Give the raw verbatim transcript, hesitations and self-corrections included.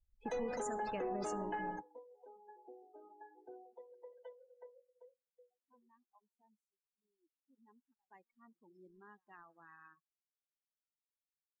He pulled himself together resolutely.